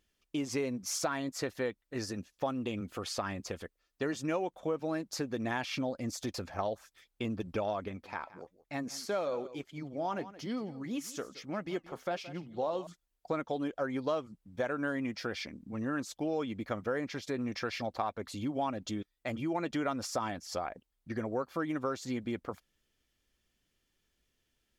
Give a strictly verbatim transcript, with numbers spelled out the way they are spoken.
is in scientific, is in funding for scientific. There's no equivalent to the National Institutes of Health in the dog and cat world. And, and so, so if you want to do research, you want to be a professional, you love clinical, or you love veterinary nutrition. When you're in school, you become very interested in nutritional topics. You want to do, and you want to do it on the science side. You're going to work for a university and be a professor.